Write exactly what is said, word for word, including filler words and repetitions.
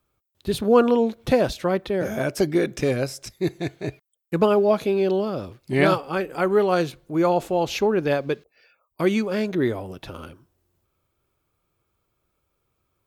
Just one little test right there. That's a good test. Am I walking in love? Yeah. Now, I, I realize we all fall short of that, but are you angry all the time?